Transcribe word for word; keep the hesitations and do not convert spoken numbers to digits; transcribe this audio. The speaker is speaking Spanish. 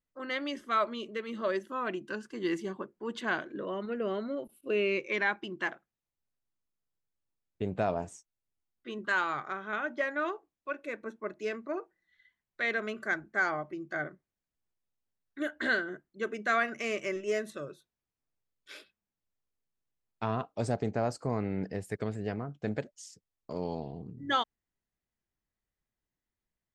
Uno de mis, fa- mi- de mis hobbies favoritos que yo decía, pucha, lo amo, lo amo, fue, era pintar. Pintabas. Pintaba, ajá, ya no, porque pues por tiempo, pero me encantaba pintar. Yo pintaba en, eh, en lienzos. Ah, o sea, pintabas con este, ¿cómo se llama? ¿Témperas? O... No,